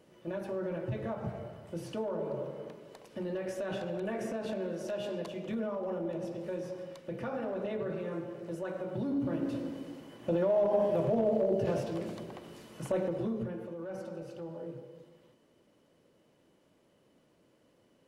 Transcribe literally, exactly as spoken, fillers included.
And that's where we're going to pick up the story in the next session. And the next session is a session that you do not want to miss, because the covenant with Abraham is like the blueprint for the, all, the whole Old Testament. It's like the blueprint for the rest of the story.